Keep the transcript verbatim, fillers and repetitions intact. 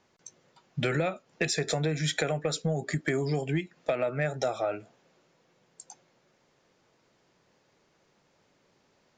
De là, elle s'étendait jusqu'à l'emplacement occupé aujourd'hui par la mer d'Aral.